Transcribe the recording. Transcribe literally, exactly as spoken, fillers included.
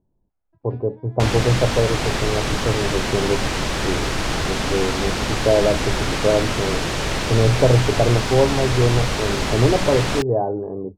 porque pues tampoco está padre que tengas historias de que eres, este, de que necesita darte como toda la que que necesita respetar la forma. Yo no, en, en una pareja ideal, en mi